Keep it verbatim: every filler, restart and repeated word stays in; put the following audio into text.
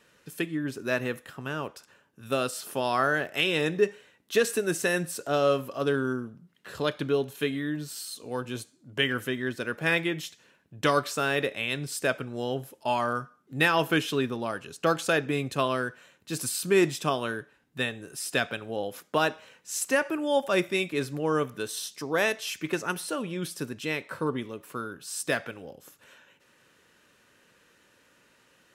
figures that have come out thus far, and just in the sense of other collectible figures or just bigger figures that are packaged, Darkseid and Steppenwolf are now officially the largest. Darkseid being taller, just a smidge taller than Steppenwolf. But Steppenwolf, I think, is more of the stretch because I'm so used to the Jack Kirby look for Steppenwolf.